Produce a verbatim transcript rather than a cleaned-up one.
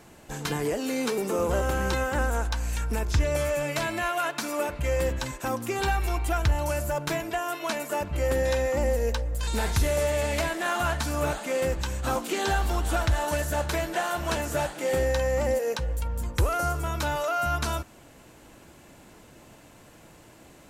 na yaliungo wapi na chea na watu wake, au kila mtu anaweza penda mwenzake. Na chea na watu wake, au kila mtu anaweza penda mwenzake. Oh mama, oh mama.